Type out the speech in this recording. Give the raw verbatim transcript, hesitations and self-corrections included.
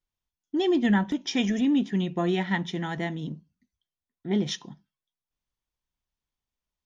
نمیدونم تو چجوری میتونی با یه همچین آدمی. ولش کن.